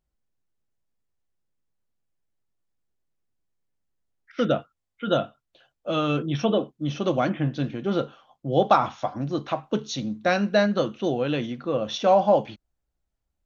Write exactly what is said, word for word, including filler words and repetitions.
是的，是的，呃，你说的你说的完全正确，就是我把房子它不仅单单的作为了一个消耗品。